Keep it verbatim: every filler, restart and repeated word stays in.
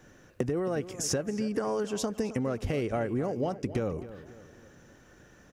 They were like seventy dollars or something, and we're like, hey, all right, we don't want the goat.